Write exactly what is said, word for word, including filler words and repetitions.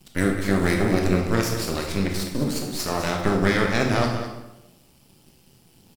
Spirit Curator with an impressive selection of exclusive, sought-after, rare, and out